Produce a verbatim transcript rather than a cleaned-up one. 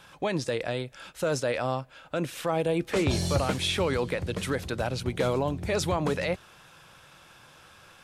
Wednesday A, Thursday R, and Friday P. But I'm sure you'll get the drift of that as we go along. Here's one with A.